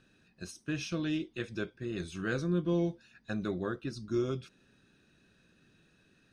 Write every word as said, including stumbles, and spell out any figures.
especially if the pay is reasonable and the work is good.